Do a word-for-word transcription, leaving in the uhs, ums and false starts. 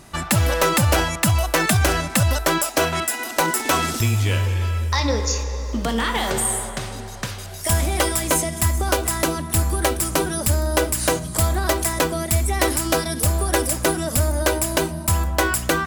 DJ अनुज बनारस काहे ऐसे ताको तारो टुकुर टुकुर हो करो तार करे जा हमर धुकुर धुकुर हो